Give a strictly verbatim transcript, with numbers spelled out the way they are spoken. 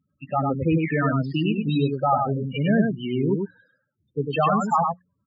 On the Patreon feed, we have got an interview with Johns, Hop-